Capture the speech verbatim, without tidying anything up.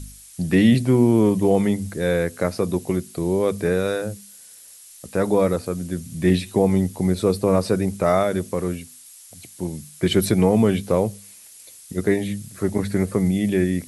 Desde o do homem é, caçador-coletor até, até agora, sabe? De- desde que o homem começou a se tornar sedentário, parou de, tipo, deixou de ser nômade e tal. Meio que a gente foi construindo família e